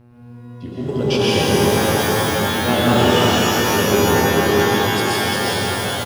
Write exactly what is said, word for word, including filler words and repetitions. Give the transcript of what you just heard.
Die oberen Stellen